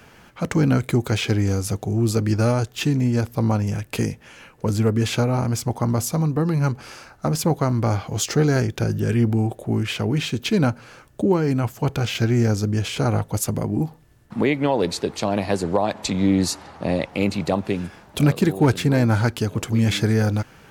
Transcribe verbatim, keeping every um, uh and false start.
hatua inayokiuka sheria za kuuza bidhaa chini ya thamani yake. Waziri wa biashara amesema kwamba Simon Birmingham amesema kwamba Australia itajaribu kushawishi China kuwa inafuata sheria za biashara kwa sababu we acknowledge that China has a right to use uh, anti-dumping. Tunakiri kuwa China ina haki ya kutumia sheria na